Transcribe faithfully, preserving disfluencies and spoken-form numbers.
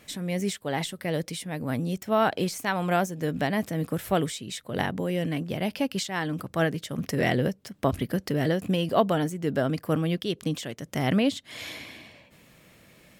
és ami az iskolások előtt is meg van nyitva, és számomra az a döbbenet, amikor falusi iskolából jönnek gyerekek, és állunk a paradicsomtő előtt, a paprikatő előtt, még abban az időben, amikor mondjuk épp nincs rajta termés,